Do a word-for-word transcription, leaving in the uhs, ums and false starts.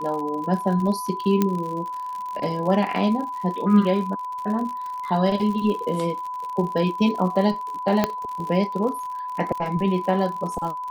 لو مثلا نص كيلو آه، ورق عنب، هتقومي مم. جايبة مثلا حوالي آه، كوبايتين أو تلات تلات كوبايات رز. هتعملي تلات بصلات